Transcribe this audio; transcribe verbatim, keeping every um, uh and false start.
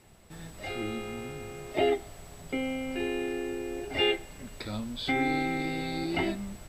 Come sweet and